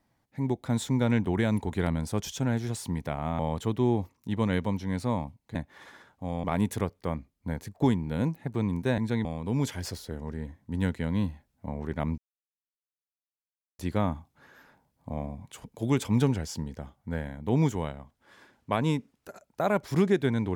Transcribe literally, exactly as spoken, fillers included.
행복한 순간을 노래한 곡이라면서 추천을 해주셨습니다. 어, 저도 이번 앨범 중에서 그냥 어, 많이 들었던, 네, 듣고 있는 헤븐인데 굉장히 어, 너무 잘 썼어요. 우리 민혁이 형이, 어, 우리 람디가 어, 곡을 점점 잘 씁니다. 네, 너무 좋아요. 많이 따, 따라 부르게 되는 노래